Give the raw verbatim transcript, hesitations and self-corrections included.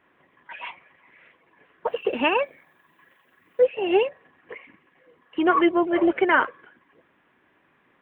What is it, Hen? What is it, Hen? Can you not move on with looking up?